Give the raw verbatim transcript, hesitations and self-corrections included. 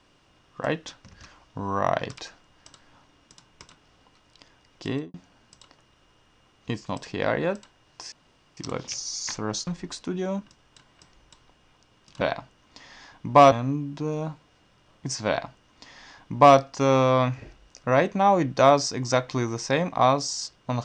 right? Right. Okay. It's not here yet. Let's rest config studio. There. But and uh, it's there. But uh, right now it does exactly the same as on